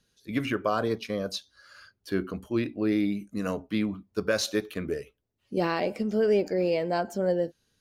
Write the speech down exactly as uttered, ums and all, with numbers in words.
It gives your body a chance to completely, you know, be the best it can be. Yeah, I completely agree. And that's one of the